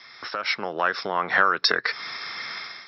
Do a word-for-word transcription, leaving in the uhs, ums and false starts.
Professional lifelong heretic.